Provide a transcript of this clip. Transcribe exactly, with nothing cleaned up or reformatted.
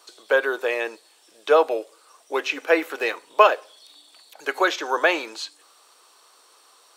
better than double what you pay for them. But the question remains,